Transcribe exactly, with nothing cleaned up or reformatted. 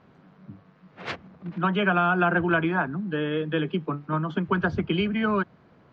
no llega la, la regularidad, ¿no? de, del equipo, no, no se encuentra ese equilibrio.